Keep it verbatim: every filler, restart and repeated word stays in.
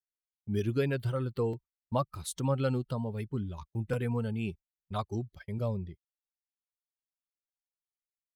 మెరుగైన ధరలతో మా కస్టమర్లను తమ వైపు లాక్కుంటారేమోనని నాకు భయంగా ఉంది.